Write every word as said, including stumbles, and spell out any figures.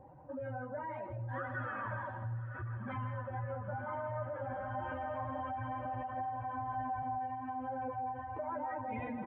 You're right. Uh-huh. Now they're both